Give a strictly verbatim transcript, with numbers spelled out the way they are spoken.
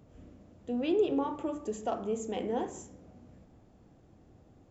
do we need more proof to stop this madness